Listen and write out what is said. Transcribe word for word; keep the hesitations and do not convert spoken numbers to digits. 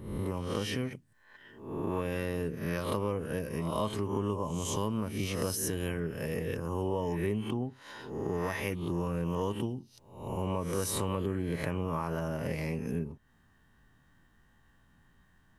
مبقاش، ويعتبر القطر كله بقى مصاب، مفيش بس غير هو وبنته وواحد ومراته، هما بس هما دول اللي كانوا على يعني